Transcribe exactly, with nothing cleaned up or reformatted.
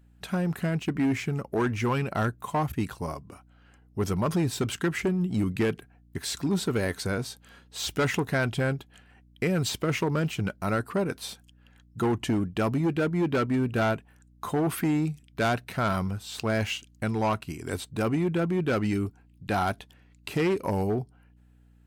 time contribution, or join our coffee club. With a monthly subscription, you get exclusive access, special content, and special mention on our credits. Go to www.ko-fi.com slash Enlawkey. That's www.ko